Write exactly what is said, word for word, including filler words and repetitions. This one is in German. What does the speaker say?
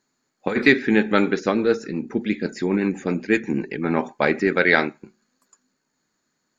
Heute findet man besonders in Publikationen von Dritten immer noch beide Varianten.